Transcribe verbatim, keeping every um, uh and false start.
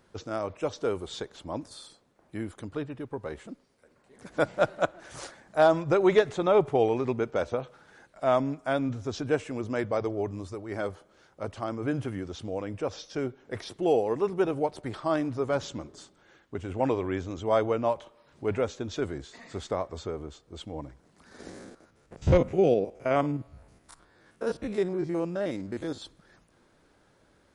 It's now just over six months. You've completed your probation. Thank you. um, that we get to know Paul a little bit better. Um, and the suggestion was made by the wardens that we have a time of interview this morning just to explore a little bit of what's behind the vestments, which is one of the reasons why we're not we're dressed in civvies to start the service this morning. So, Paul, um, let's begin with your name, because